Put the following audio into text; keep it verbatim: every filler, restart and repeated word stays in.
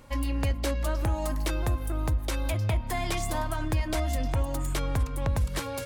Они мне тупо врут. Это лишь слова, мне нужен пруф.